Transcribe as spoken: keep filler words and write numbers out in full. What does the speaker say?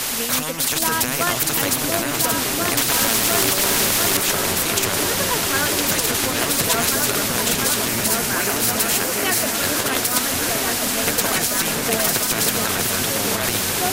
Home is just a day after Facebook announced that it would begin to show in the future. Facebook announced its efforts to approach consumers with regular censorship. TikTok has demonized Facebook as offensive already.